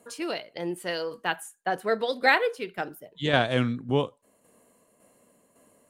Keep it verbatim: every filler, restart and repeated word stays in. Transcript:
to it. And so that's, that's where bold gratitude comes in. Yeah. And we'll,